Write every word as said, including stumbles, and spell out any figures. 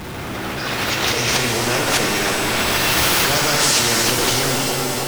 En tribunal federal, cada día de tiempo